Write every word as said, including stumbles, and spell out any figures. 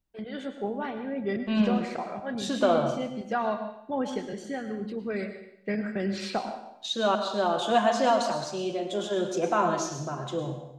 感觉就是国外，因为人比较少，然后你是去一些的，比较冒险的线路，就会人很少。是啊，是啊，所以还是要小心一点，就是结伴而行吧，就。